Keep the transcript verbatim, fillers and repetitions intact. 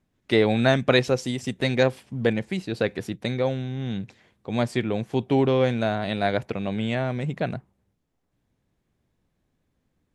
que una empresa así sí tenga f- beneficios, o sea, que sí tenga un, ¿cómo decirlo?, un futuro en la, en la gastronomía mexicana.